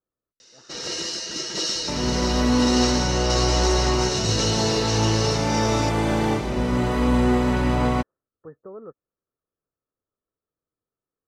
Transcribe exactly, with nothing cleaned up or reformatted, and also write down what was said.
Pues todos los